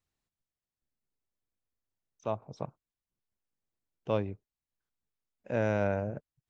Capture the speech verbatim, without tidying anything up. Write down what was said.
صح صح. طيب. آه